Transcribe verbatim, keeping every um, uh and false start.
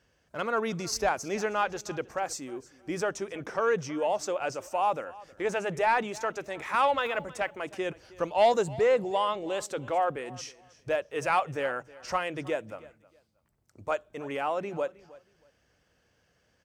And I'm going to read these stats, and these are not just to depress you. These are to encourage you also as a father. Because as a dad, you start to think, how am I going to protect my kid from all this big, long list of garbage that is out there trying to get them? But in reality, what